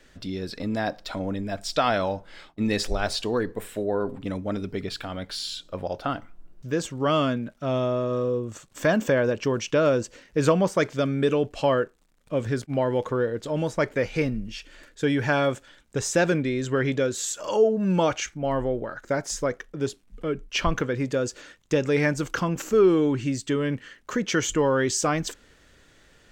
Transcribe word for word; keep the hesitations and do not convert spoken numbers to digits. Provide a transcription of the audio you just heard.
ideas in that tone, in that style, in this last story before, you know, one of the biggest comics of all time. This run of fanfare that George does is almost like the middle part of his Marvel career. It's almost like the hinge. So you have the seventies where he does so much Marvel work. That's like this a chunk of it. He does Deadly Hands of Kung Fu. He's doing creature stories, science.